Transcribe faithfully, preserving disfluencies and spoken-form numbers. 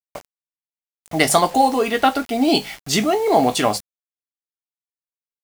で、そのコードを入れたときに、自分にももちろん